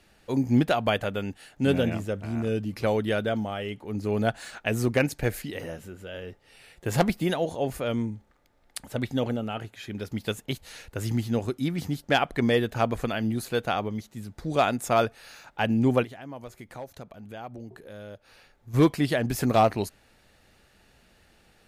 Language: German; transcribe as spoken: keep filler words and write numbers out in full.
irgendein Mitarbeiter dann, ne, ja, dann ja. die Sabine, ja. die Claudia, der Mike und so, ne, also so ganz perfid, ey, das ist, ey, das habe ich denen auch auf, ähm, das habe ich denen auch in der Nachricht geschrieben, dass mich das echt, dass ich mich noch ewig nicht mehr abgemeldet habe von einem Newsletter, aber mich diese pure Anzahl an, nur weil ich einmal was gekauft habe, an Werbung, äh, wirklich ein bisschen ratlos.